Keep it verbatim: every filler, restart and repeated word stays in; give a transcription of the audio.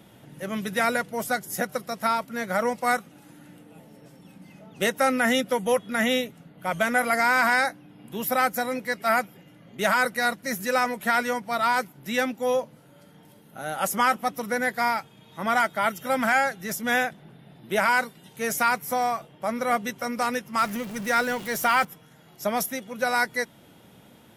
एवं विद्यालय पोषक क्षेत्र तथा अपने घरों पर वेतन नहीं तो वोट नहीं का बैनर लगाया है। दूसरा चरण के तहत बिहार के अड़तीस जिला मुख्यालयों पर आज डीएम को स्मारक पत्र देने का हमारा कार्यक्रम है, जिसमें बिहार के सात सौ पंद्रह वित्त अनुदानित माध्यमिक विद्यालयों के साथ समस्तीपुर जिला के